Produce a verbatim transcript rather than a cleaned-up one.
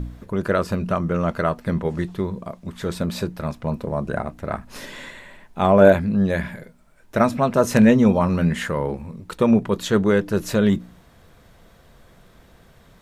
Kolikrát jsem tam byl na krátkém pobytu a učil jsem se transplantovat játra. Ale transplantace není one-man show. K tomu potřebujete celý